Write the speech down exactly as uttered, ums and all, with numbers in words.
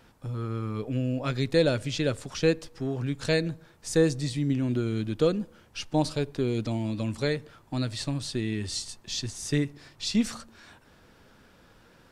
Euh, on, Agritel a affiché la fourchette pour l'Ukraine, seize à dix-huit millions de, de tonnes. Je pense être dans, dans le vrai en affichant ces, ces chiffres.